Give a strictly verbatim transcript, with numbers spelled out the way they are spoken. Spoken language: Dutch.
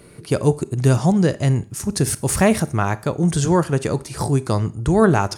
je ook de handen en voeten vrij gaat maken om te zorgen dat je ook die groei kan door laten